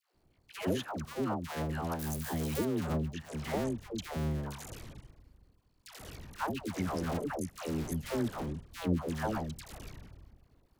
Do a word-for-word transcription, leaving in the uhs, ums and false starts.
Pierwsza próba polegała na znalezieniu drogi przez gęsty ciemny las. Maciej chciał zaufać swojej instynktom i poznałem.